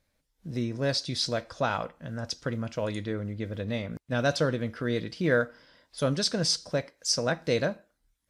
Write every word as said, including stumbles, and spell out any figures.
the list, you select cloud, and that's pretty much all you do, and you give it a name. Now that's already been created here, so I'm just going to click select data,